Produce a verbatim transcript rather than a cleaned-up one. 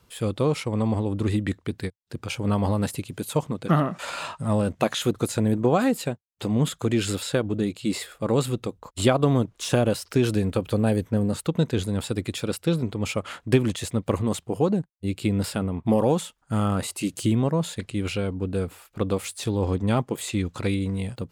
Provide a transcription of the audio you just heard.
всього того, що воно могло в другий бік піти. Типу, що вона могла настільки підсохнути. Ага. Але так швидко це не відбувається, тому, скоріш за все, буде якийсь розвиток. Я думаю, через тиждень, тобто навіть не в наступний тиждень, а все-таки через тиждень, тому що, дивлячись на прогноз погоди, який несе нам мороз, стійкий мороз, який вже буде впродовж цілого дня по всій Україні, тобто